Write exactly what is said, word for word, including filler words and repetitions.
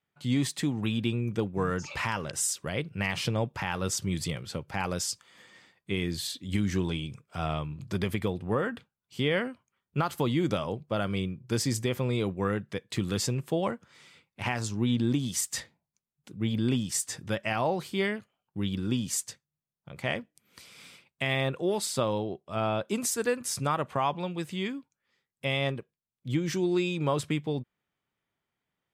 used to reading the word palace, right? National Palace Museum. So palace is usually um, the difficult word here. Not for you, though, but I mean, this is definitely a word that to listen for. It has released, released, the L here, released, okay? And also, uh, incidents, not a problem with you. And usually most people